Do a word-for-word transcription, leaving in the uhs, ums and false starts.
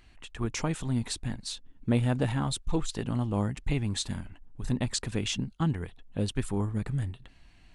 to a trifling expense, may have the house posted on a large paving stone, with an excavation under it, as before recommended.